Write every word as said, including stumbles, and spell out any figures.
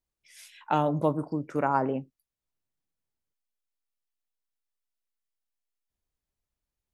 uh, un po' più culturali.